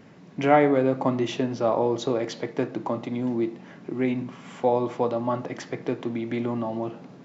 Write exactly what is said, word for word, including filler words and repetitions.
Dry weather conditions are also expected to continue with rainfall for the month expected to be below normal